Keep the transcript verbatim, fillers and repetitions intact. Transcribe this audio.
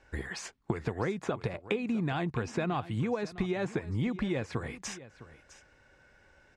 With rates up to eighty-nine percent off U S P S and U P S rates.